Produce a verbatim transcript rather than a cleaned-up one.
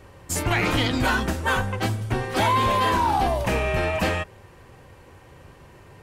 Spanking up.